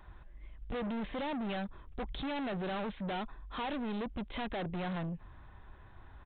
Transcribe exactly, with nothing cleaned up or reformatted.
ਪ੍ਰੋਡਿਊਸਰਾਂ ਦੀਆਂ ਭੁੱਖੀਆਂ ਨਜ਼ਰਾਂ ਉਸ ਦਾ ਹਰ ਵੇਲੇ ਪਿੱਛਾ ਕਰਦੀਆਂ ਹਨ।